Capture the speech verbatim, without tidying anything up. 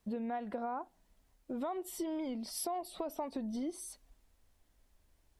de Malgras, vingt-six mille cent soixante-dix